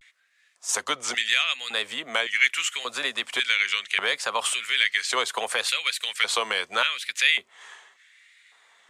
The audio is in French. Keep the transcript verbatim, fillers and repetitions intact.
Ça coûte dix milliards, à mon avis. Malgré tout ce qu'ont dit les députés de la région de Québec, ça va soulever la question, est-ce qu'on fait ça ou est-ce qu'on fait ça maintenant? Parce que, tu sais,